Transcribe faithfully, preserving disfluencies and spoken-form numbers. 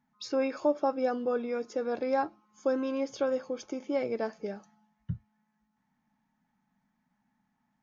Su hijo Fabián Bolio Echeverría fue ministro de Justicia y Gracia.